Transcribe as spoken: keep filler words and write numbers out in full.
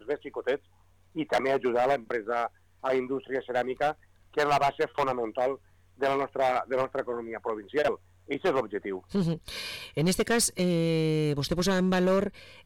més xicotets i també ajudar l'empresa a la indústria ceràmica, que és la base fonamental de la nostra, de la nostra economia provincial. Aquest és l'objectiu. En este cas, eh, vostè posa en valor